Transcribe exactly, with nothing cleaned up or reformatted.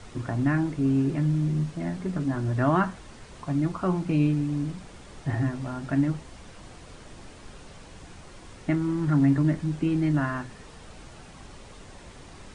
đủ khả năng thì em sẽ tiếp tục làm ở đó, còn nếu không thì à, và còn nếu em học ngành công nghệ thông tin nên là